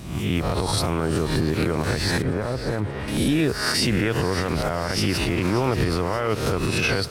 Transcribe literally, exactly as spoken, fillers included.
и поток основной идет из регионов Российской Федерации. И к себе тоже российские регионы призывают путешествовать